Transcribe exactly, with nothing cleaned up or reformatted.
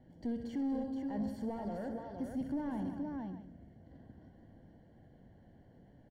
to chew and swallow his decline.